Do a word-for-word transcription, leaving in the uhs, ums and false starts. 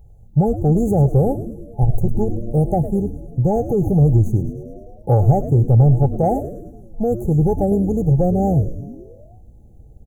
মই পৰি যাওঁতে আঁঠুটোত এটা শিল বেয়াকৈ সোমাই গৈছিল। অহা কেইটামান সপ্তাহ মই খেলিব পাৰিম বুলি ভবা নাই।